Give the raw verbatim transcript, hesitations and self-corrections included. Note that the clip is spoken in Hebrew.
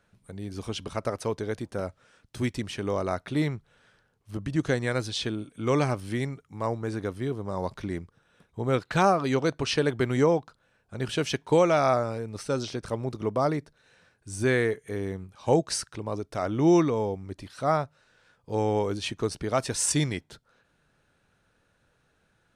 אני זוכר שבאחת ההרצאות הראיתי את הטוויטים שלו על האקלים, ובדיוק העניין הזה של לא להבין מהו מזג אוויר ומהו אקלים. הוא אומר, קר, יורד פה שלג בניו יורק, אני חושב שכל הנושא הזה של התחממות גלובלית, זה הוקס, כלומר זה תעלול או מתיחה, או איזושהי קונספירציה סינית.